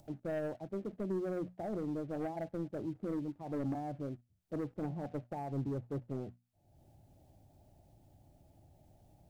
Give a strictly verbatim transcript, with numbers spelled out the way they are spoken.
And so I think it's going to be really exciting. There's a lot of things that we can't even probably imagine that it's going to help us solve and be efficient.